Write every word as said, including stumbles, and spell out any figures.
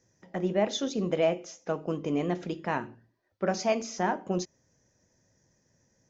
a diversos indrets del continent africà, però sense conservar